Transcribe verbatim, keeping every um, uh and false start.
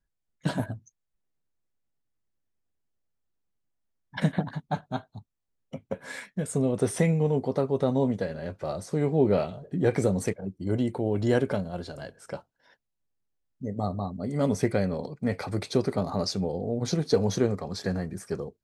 いや、その私戦後のゴタゴタのみたいな、やっぱそういう方がヤクザの世界ってよりこうリアル感があるじゃないですか。ね、まあまあまあ、今の世界のね、歌舞伎町とかの話も面白いっちゃ面白いのかもしれないんですけど、